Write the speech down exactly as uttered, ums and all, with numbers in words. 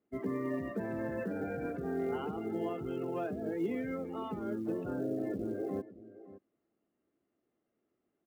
I'm wondering where you are tonight.